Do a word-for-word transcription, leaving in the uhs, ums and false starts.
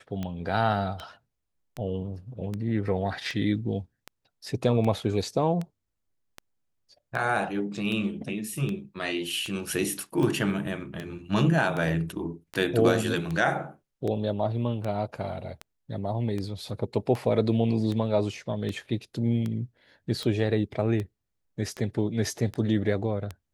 Tipo um mangá, ou um, um livro, ou um artigo. Você tem alguma sugestão? Cara, eu tenho, tenho sim, mas não sei se tu curte, é, é- é mangá, velho. Tu, tu, tu gosta Pô, de ler me, mangá? pô, me amarro em mangá, cara. Me amarro mesmo. Só que eu tô por fora do mundo dos mangás ultimamente. O que que tu me, me sugere aí pra ler? Nesse tempo, nesse tempo livre agora?